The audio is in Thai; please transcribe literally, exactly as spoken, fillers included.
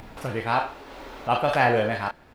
สวัสดีครับรับกาแฟเลยไหมครับ